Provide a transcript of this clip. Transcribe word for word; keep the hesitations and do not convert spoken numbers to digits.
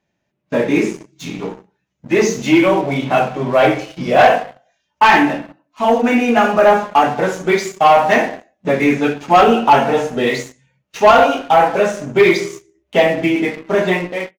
that is zero. This zero we have to write here. And how many number of address bits are there? That is the twelve address bits. twelve address bits can be represented